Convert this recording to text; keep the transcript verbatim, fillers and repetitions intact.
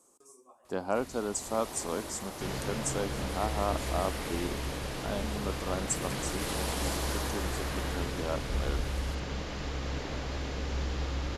Der Halter des Fahrzeugs mit dem Kennzeichen H H A B hundertdreiundzwanzig bitte im Sekretariat melden.